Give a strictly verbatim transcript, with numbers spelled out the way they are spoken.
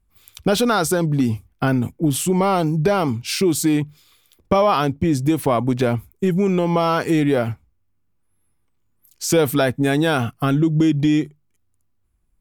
National Assembly and Usman Dam show say power and peace dey for Abuja. Even normal area, self like Nyanya and Lugbe dey